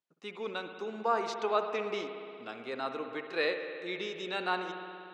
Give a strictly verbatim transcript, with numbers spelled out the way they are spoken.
ತಿಗು ನಂಗೆ ತುಂಬಾ ಇಷ್ಟವಾದ ತಿಂಡಿ. ನಂಗೇನಾದ್ರೂ ಬಿಟ್ರೆ ಇಡೀ ದಿನ ನಾನು